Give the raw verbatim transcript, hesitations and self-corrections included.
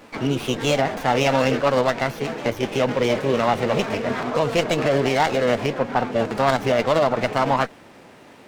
Ni siquiera sabíamos en Córdoba casi que existía un proyecto de una base logística. Con cierta incredulidad, quiero decir, por parte de toda la ciudad de Córdoba, porque estábamos